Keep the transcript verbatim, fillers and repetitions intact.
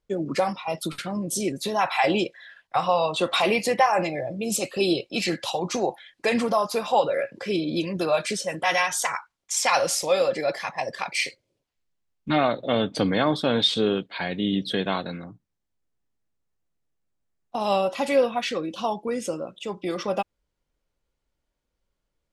就五张牌组成你自己的最大牌力，然后就是牌力最大的那个人，并且可以一直投注跟注到最后的人，可以赢得之前大家下下的所有的这个卡牌的卡池。那呃，怎么样算是牌力最大的呢？呃，它这个的话是有一套规则的，就比如说当